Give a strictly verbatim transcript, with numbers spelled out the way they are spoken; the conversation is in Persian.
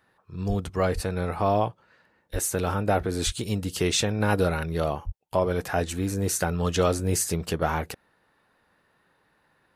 مود برایتنرها اصطلاحاً در پزشکی ایندیکیشن ندارن یا قابل تجویز نیستن، مجاز نیستیم که به هر